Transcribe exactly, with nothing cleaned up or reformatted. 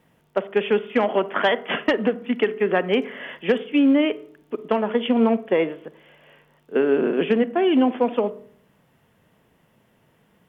parce que je suis en retraite depuis quelques années. Je suis née dans la région nantaise. Euh, je n'ai pas eu une enfance en